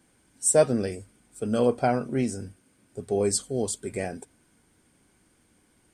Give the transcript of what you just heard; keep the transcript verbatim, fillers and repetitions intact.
Suddenly, for no apparent reason, the boy's horse began to